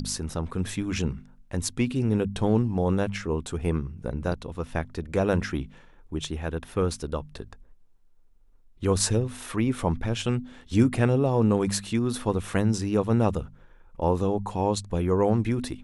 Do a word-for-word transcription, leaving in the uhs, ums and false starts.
in some confusion, and speaking in a tone more natural to him than that of affected gallantry which he had at first adopted. "Yourself free from passion, you can allow no excuse for the frenzy of another, although caused by your own beauty.